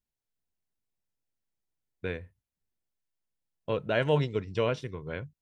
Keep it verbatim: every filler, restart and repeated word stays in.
네. 어, 날 먹인 걸 인정하시는 건가요?